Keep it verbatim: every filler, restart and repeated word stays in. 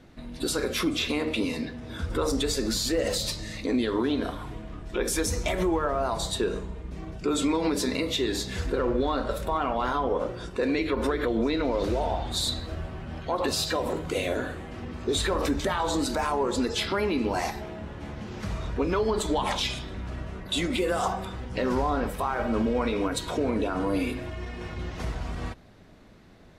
Just like a true champion doesn't just exist in the arena, but exists everywhere else too. Those moments and inches that are won at the final hour that make or break a win or a loss aren't discovered there. They're discovered through thousands of hours in the training lab. When no one's watching, do you get up and run at five in the morning when it's pouring down rain?